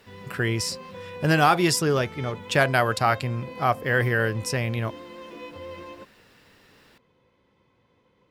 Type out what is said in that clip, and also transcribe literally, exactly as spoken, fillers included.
increase. And then obviously, like, you know, Chad and I were talking off air here and saying, you know,